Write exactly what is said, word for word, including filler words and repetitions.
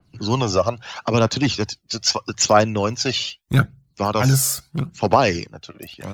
so eine Sachen. Aber natürlich, zweiundneunzig ja, war das alles, ja. vorbei, natürlich. Ja.